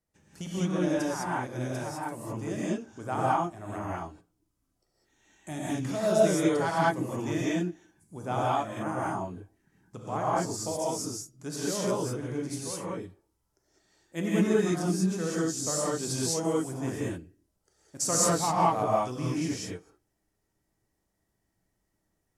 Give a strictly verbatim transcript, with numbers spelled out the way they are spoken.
People are going to attack, and attack from within, without, and around. And because they attack from within, without, and around, the Bible tells us this shows that they're going to be destroyed. Anybody that comes into the church starts to destroy within, and starts to talk about the leadership.